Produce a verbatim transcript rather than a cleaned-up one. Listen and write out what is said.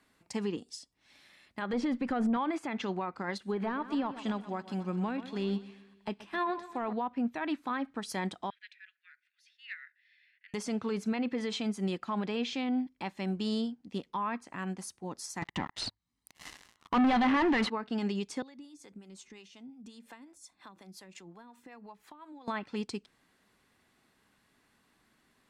activities. Now, this is because non-essential workers without the option of working remotely account for a whopping thirty-five percent of the total workforce here. This includes many positions in the accommodation, F and B, the arts, and the sports sectors. On the other hand, those working in the utilities, administration, defense, health and social welfare were far more likely to